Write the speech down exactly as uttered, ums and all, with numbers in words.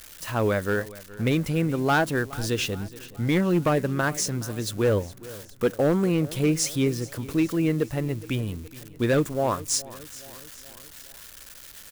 however, maintained the latter position merely by the maxims of his will, but only in case he is a completely independent being, without wants,